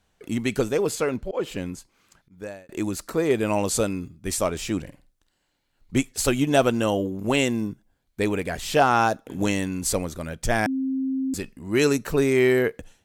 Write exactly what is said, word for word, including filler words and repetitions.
because there were certain portions that it was cleared and all of a sudden they started shooting. Be, so you never know when they would have got shot, when someone's going to attack. Is it really clear?